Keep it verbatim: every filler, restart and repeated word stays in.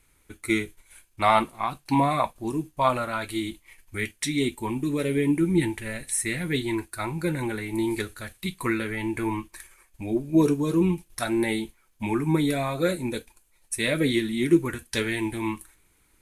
நான் ஆத்மா பொறுப்பாளராகி வெற்றியை கொண்டு வர வேண்டும் என்ற சேவையின் கங்கணங்களை நீங்கள் கட்டிக்கொள்ள வேண்டும். ஒவ்வொருவரும் தன்னை முழுமையாக இந்த சேவையில் ஈடுபடுத்த வேண்டும்.